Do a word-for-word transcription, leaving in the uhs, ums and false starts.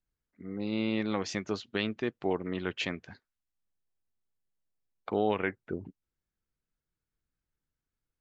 mil novecientos veinte por mil ochenta. Correcto.